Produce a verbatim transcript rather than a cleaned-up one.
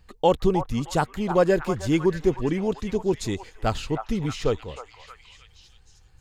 অর্থনীতি চাকরির বাজারকে যে গতিতে পরিবর্তিত করছে তা সত্যিই বিস্ময়কর।